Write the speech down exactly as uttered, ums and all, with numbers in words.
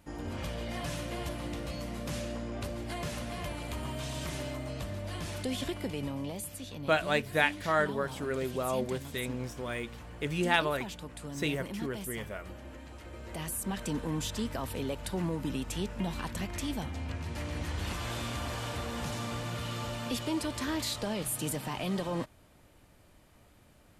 But like that card works really well with things like if you have like say you have two or three of them. Das macht den Umstieg auf Elektromobilität noch attraktiver. Ich bin total stolz, diese Veränderung